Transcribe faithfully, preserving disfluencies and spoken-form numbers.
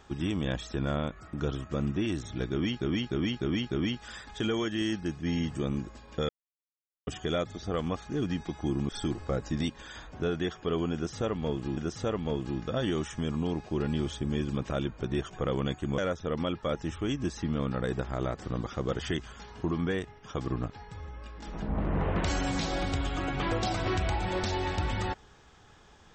بجې میاشتې نه ګرځبندیز لګوي کوي کوي کوي کوي چې له وجې د دوی ژوند مشکلاتو سره مخ دي او دوی په کورونو سور پاتې دي. د دې خپرونې د سر موضوع د سر موضوع دا یو شمېر نور کورني او سیمه ییز مطالب په دې خپرونه کې مو سره مل پاتې شوي د سیمې او نړۍ د حالاتو نه خبر شي. وړومبی خبرونه.